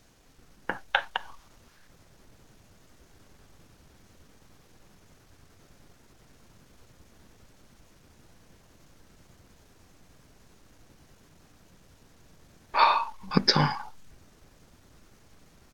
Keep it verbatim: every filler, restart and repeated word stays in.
맞아.